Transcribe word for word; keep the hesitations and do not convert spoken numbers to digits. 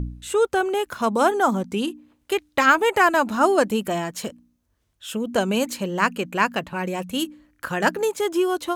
શું તમને ખબર નહોતી કે ટામેટાંના ભાવ વધી ગયા છે? શું તમે છેલ્લા કેટલાક અઠવાડિયાથી ખડક નીચે જીવો છો?